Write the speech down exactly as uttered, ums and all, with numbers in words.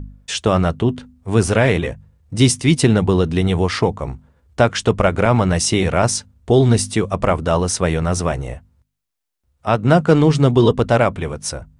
Что она тут, в Израиле, действительно было для него шоком, так что программа на сей раз полностью оправдала свое название. Однако нужно было поторапливаться.